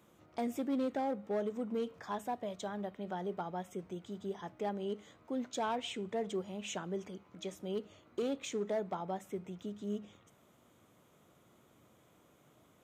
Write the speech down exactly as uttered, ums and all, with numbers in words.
NCP नेता और बॉलीवुड में खासा पहचान रखने वाले बाबा सिद्दीकी की हत्या में कुल चार शूटर जो हैं शामिल थे, जिसमें एक शूटर बाबा सिद्दीकी की